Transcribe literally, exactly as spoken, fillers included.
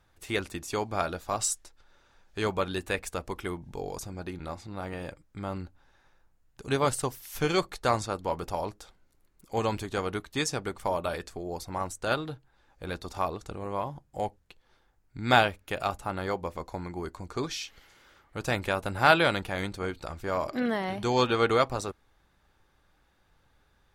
ett heltidsjobb här eller fast. Jag jobbade lite extra på klubb och sen med innan sådana där grejer. Men och det var så fruktansvärt bra betalt. Och de tyckte jag var duktig, så jag blev kvar där i två år som anställd. Eller ett och ett halvt eller vad det var. Och märker att han har jobbat för att kommer gå i konkurs. Och jag tänker att den här lönen kan jag ju inte vara utan. För jag, då, det var då jag passade.